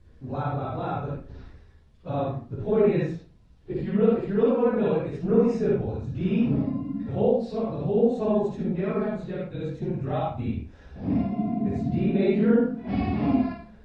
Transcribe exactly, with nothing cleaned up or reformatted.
blah, blah, blah. But um, the point is, if you really, if you really want to know it, it's really simple. It's D. The whole song, the whole song is tuned down half step, then it's tuned drop D. It's D major,